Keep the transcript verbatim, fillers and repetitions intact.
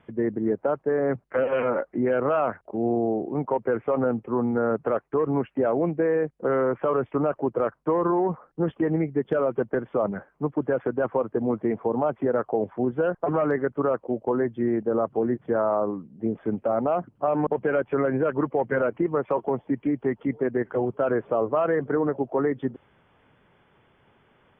de ebrietate, că era cu încă o persoană într-un tractor, nu știa unde, s-au răsturnat cu tractorul, nu știe nimic de cealaltă persoană. Nu putea să dea foarte multe informații, era confuză. Am luat legătura cu colegii de la poliția din Sântana, am operaționalizat grupul operativă, s-au constituit echipe de căutare-salvare împreună cu colegii